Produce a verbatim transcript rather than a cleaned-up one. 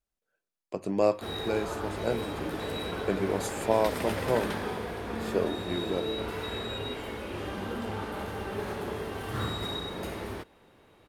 But the marketplace was empty, and he was far from home, so he wept.